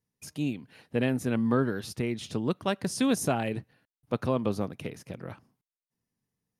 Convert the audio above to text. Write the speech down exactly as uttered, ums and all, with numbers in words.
scheme that ends in a murder staged to look like a suicide, but Columbo's on the case, Kendra.